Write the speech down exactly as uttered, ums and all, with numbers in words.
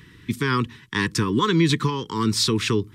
be found at uh, London Music Hall on social